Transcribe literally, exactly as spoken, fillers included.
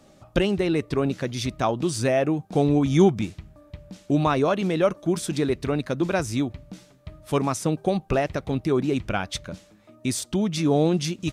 Aprenda eletrônica digital do zero com o I U B, o maior e melhor curso de eletrônica do Brasil. Formação completa com teoria e prática. Estude onde e